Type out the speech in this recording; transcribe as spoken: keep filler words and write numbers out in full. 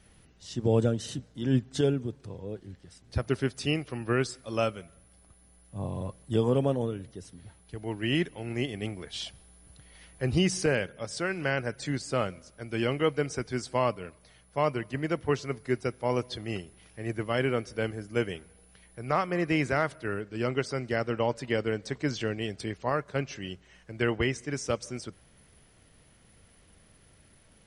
십오 장 십일 절부터 읽겠습니다. Chapter fifteen from verse eleven. 어, 영어로만 오늘 읽겠습니다. Okay, we'll read only in English. And he said, a certain man had two sons, and the younger of them said to his father, Father, give me the portion of goods that falleth to me. And he divided unto them his living. And not many days after, the younger son gathered all together and took his journey into a far country, and there wasted his substance with